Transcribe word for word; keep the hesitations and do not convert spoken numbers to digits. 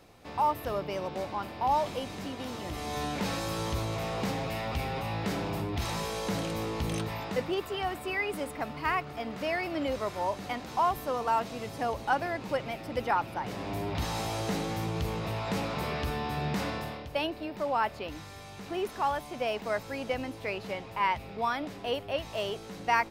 Also available on all H G V units. The P T O series is compact and very maneuverable and also allows you to tow other equipment to the job site. Thank you for watching. Please call us today for a free demonstration at one eight eight eight, V A C